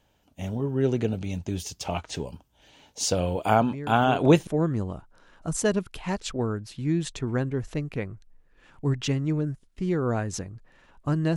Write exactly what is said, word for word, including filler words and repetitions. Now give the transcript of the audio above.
and we're really going to be enthused to talk to him. So um, uh, with formula, a set of catchwords used to render thinking, or genuine theorizing, unnecessary